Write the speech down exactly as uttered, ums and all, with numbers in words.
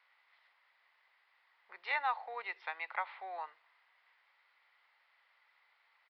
Где находится микрофон?